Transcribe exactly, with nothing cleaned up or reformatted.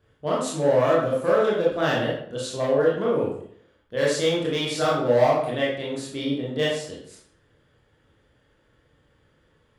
Once more, the further the planet, the slower it moved. There seemed to be some law connecting speed and distance.